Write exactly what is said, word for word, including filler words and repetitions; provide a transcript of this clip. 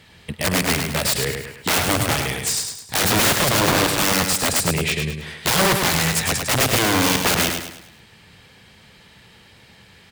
an everyday investor, Yahoo Finance. As a local finance destination, Yahoo Finance has everything you need.